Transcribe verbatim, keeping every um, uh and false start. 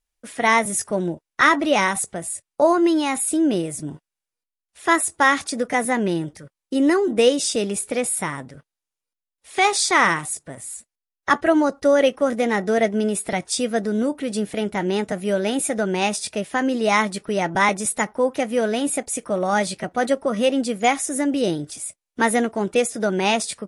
Frases como, abre aspas, homem é assim mesmo. Faz parte do casamento, e não deixe ele estressado. Fecha aspas. A promotora e coordenadora administrativa do Núcleo de Enfrentamento à Violência Doméstica e Familiar de Cuiabá destacou que a violência psicológica pode ocorrer em diversos ambientes, mas é no contexto doméstico